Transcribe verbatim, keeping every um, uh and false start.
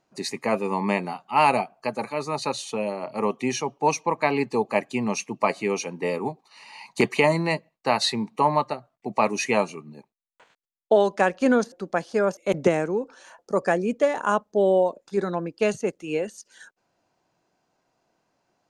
στατιστικά δεδομένα. Άρα, καταρχάς να σας ρωτήσω πώς προκαλείται ο καρκίνος του παχαίου εντέρου και ποια είναι τα συμπτώματα που παρουσιάζονται. Ο καρκίνος του παχαίου εντέρου προκαλείται από κληρονομικές αιτίες